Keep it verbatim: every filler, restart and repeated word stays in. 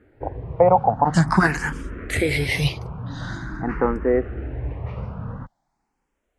pero con forma. De acuerdo. Sí, sí, sí. Entonces,